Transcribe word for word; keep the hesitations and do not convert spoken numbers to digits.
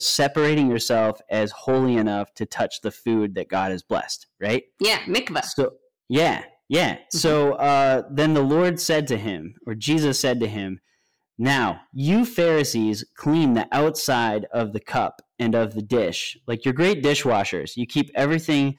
separating yourself as holy enough to touch the food that God has blessed, right? Yeah, mikvah. So, yeah, yeah. Mm-hmm. So uh, then the Lord said to him, or Jesus said to him, now, you Pharisees clean the outside of the cup and of the dish, like your great dishwashers. You keep everything